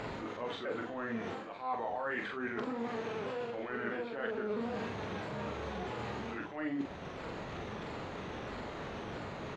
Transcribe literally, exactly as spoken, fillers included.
upset the Queen, the Harbor R A treaty, when it ejected the Queen